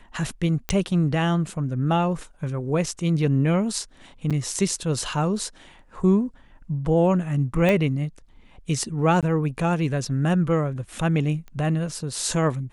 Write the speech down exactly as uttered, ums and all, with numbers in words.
have been taken down from the mouth of a West Indian nurse in his sister's house, who, born and bred in it, is rather regarded as a member of the family than as a servant.